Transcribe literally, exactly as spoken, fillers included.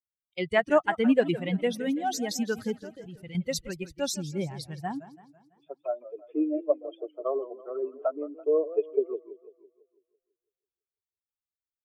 El teatro ha tenido diferentes dueños y ha sido objeto de diferentes proyectos e ideas, ¿verdad? Exactamente. El cine, cuando se cerró, lo compró el ayuntamiento, después lo